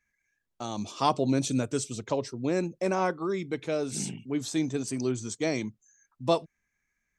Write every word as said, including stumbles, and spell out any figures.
Um, Heupel mentioned that this was a culture win, and I agree because we've seen Tennessee lose this game. But